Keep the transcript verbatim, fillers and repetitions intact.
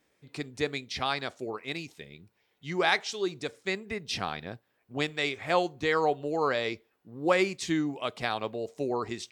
condemning China for anything. You actually defended China when they held Daryl Morey way too accountable for his